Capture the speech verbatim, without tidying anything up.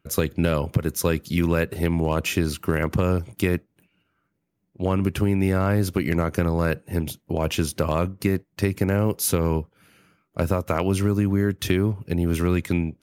It's like, no, but it's like you let him watch his grandpa get one between the eyes, but you're not going to let him watch his dog get taken out. So I thought that was really weird too. And he was really con-